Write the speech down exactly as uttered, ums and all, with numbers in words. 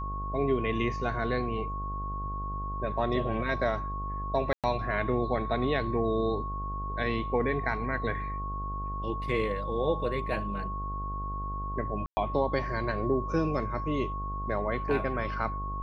ต้องอยู่ในลิสต์แล้วฮะเรื่องนี้เดี๋ยวตอนนี้ผมน่าจะต้องไปลองหาดูก่อนตอนนี้อยากดูไอ้โกลเด้นกันมากเลยโอเคโอ้โกลเด้นกันมันเดี๋ยวผมขอตัวไปหาหนังดูเพิ่มก่อนครับพี่เดี๋ยวไว้คุยกันใหม่ครับ